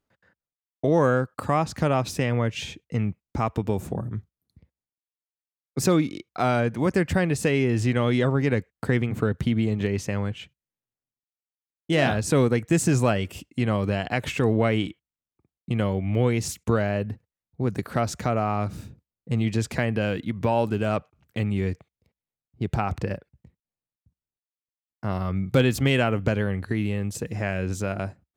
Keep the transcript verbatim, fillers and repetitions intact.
or cross cutoff sandwich in poppable form. So uh, what they're trying to say is, you know, you ever get a craving for a P B and J sandwich? Yeah, yeah. So like this is like, you know, that extra white, you know, moist bread with the crust cut off, and you just kind of, you balled it up and you you popped it. Um, but it's made out of better ingredients. It has uh,